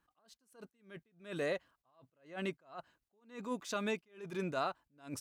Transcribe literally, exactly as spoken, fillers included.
ಅಷ್ಟು ಸರ್ತಿ ಮೆಟ್ಟಿದ ಮೇಲೆ ಆ ಪ್ರಯಾಣಿಕ ಕೊನೆಗೂ ಕ್ಷಮೆ ಕೇಳಿದ್ರಿಂದ ನಂಗ್